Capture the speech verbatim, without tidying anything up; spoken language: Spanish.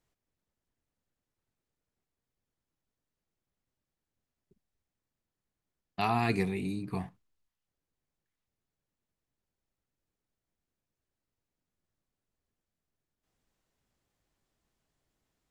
Ah, qué rico.